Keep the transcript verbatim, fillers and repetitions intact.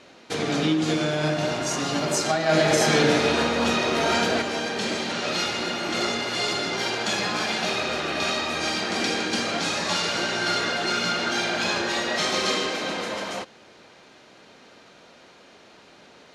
Ulrike, sicherer Zweierwechsel.